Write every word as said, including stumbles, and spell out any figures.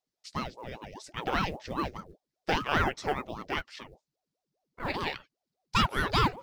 Stay wise, and I join you. They are a terrible adaptation.